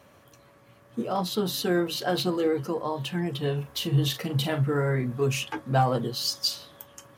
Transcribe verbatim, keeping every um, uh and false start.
He also serves as a lyrical alternative to his contemporary bush balladists.